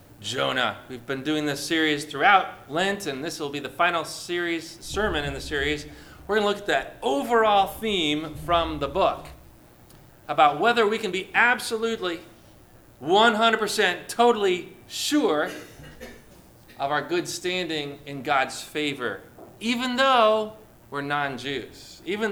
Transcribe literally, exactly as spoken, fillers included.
Jonah. We've been doing this series throughout Lent, and this will be the final series sermon in the series. We're going to look at that overall theme from the book about whether we can be absolutely one hundred percent totally sure of our good standing in God's favor, even though we're non-Jews, even